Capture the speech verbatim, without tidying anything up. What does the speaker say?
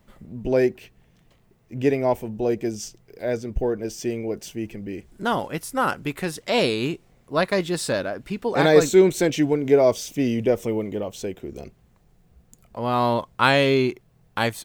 Blake, getting off of Blake is as important as seeing what Svi can be. No, it's not, because A, like I just said, people. And act I like, assume since you wouldn't get off Svi, you definitely wouldn't get off Sekou then. Well, I, I've